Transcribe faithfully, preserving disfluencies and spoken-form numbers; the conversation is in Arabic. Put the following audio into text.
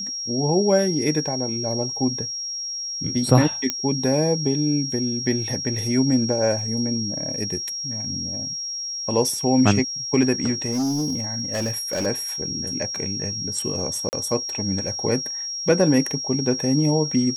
وهو يedit على ال... على الكود ده، بيماتش صح. الكود ده بال بال بال بالهيومن بقى، هيومن اديت يعني. خلاص هو مش من هيكتب كل ده بايده تاني، يعني الاف الاف ال- الأك... ال- ال- سطر من الاكواد. بدل ما يكتب كل ده تاني، هو بي